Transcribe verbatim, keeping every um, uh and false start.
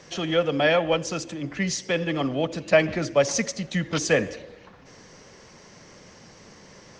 year, the Mayor wants us to increase spending on water tankers by sixty-two percent.